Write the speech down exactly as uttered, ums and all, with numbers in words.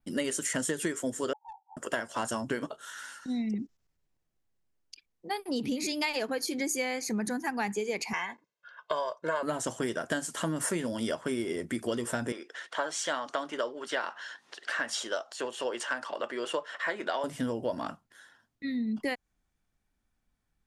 那也是全世界最丰富的，不带夸张，对吗？嗯，那你平时应该也会去这些什么中餐馆解解馋？哦，那那是会的，但是他们费用也会比国内翻倍，它是向当地的物价看齐的，就作为参考的。比如说海底捞，你听说过吗？嗯，对。